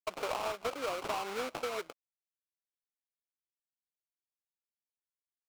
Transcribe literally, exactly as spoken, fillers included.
to all videos on YouTube.